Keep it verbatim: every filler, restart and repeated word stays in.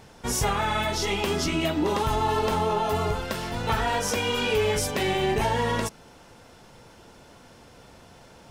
Mensagem de amor, paz e esperança.